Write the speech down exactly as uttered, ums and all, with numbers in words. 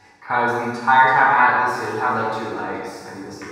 Because the entire time I had this, it had like two legs. I need to see.